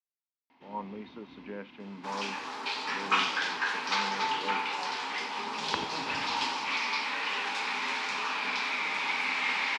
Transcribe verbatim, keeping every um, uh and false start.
On Lisa's suggestion, no.